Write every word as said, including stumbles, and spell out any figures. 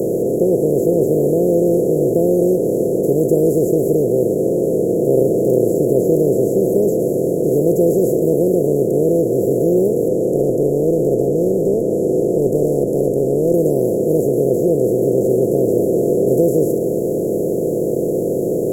Todos conocemos una madre, un padre que muchas veces sufre por, por, por situaciones de sus hijos y que muchas veces no cuenta con el poder adquisitivo para promover un tratamiento o para, para promover una, una superación de ese tipo de circunstancias. Entonces,